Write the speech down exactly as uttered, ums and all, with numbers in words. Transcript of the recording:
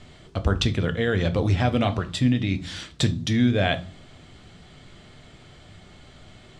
a particular area, but we have an opportunity to do that